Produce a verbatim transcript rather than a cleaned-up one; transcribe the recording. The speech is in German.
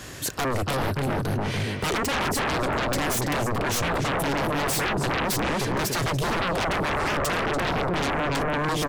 angeklagt wurde. Der internationale Protest gegen die beschuldigten Regulation so groß, dass die Regierung der Demokraten nicht